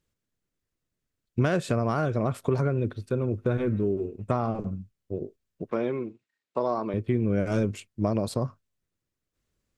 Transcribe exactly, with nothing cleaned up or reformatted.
ماشي، انا معاك انا معاك في كل حاجه ان كريستيانو مجتهد وتعب و- وفاهم، طلع ميتينه يعني بش- بمعنى اصح.